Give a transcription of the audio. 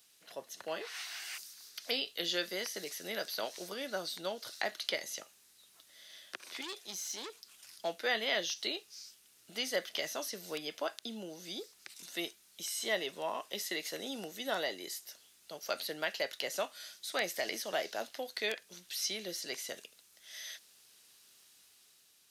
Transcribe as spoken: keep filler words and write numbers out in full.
trois petits points. Et je vais sélectionner l'option « Ouvrir dans une autre application ». Puis ici, on peut aller ajouter des applications. Si vous ne voyez pas iMovie, vous pouvez ici aller voir et sélectionner iMovie dans la liste. Donc, il faut absolument que l'application soit installée sur l'iPad pour que vous puissiez le sélectionner.